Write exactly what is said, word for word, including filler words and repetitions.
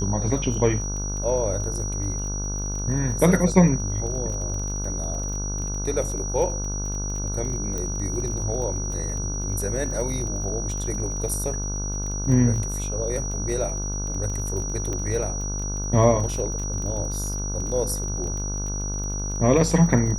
ما اعتزلش صغير. اه اعتزل كبير. امم انت بس عندك اعتزل اصلا. ان هو كان طلع في لقاء وكان بيقول ان هو يعني من زمان قوي وهو مش رجله مكسر امم ومركب في شرايح وبيلعب ومركب في ركبته وبيلعب. اه ما شاء الله قناص قناص في الجون. اه لا الصراحه كان